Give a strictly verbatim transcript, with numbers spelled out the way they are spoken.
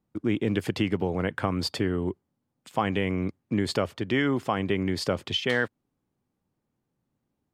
indefatigable when it comes to finding new stuff to do, finding new stuff to share.